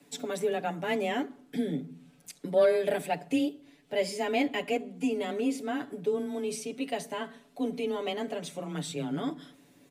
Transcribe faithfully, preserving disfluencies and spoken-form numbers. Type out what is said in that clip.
com es diu la campanya, vol reflectir precisament aquest dinamisme d'un municipi que està contínuament en transformació, no?